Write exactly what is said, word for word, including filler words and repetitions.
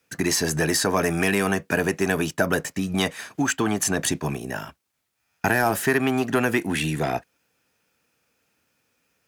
kdy se zde lisovaly miliony pervitinových tablet týdně, už to nic nepřipomíná. Areál firmy nikdo nevyužívá.